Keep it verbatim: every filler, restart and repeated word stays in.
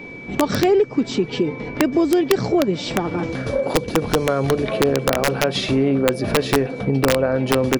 ما خیلی کوچیکیم به بزرگ خودش فقط. خب طبق معمولی که به حال هر شیعه‌ای وظیفشه این دعا رو انجام بده